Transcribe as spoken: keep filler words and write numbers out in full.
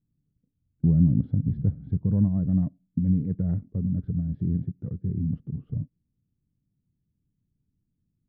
luennoimassa niistä. Se korona-aikana meni etätoiminnaksi, mä en siihen sitten oikein innostunut. Se on